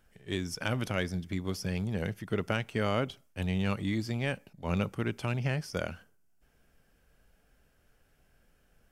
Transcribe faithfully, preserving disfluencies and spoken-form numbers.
is advertising to people saying, you know, if you've got a backyard and you're not using it, why not put a tiny house there?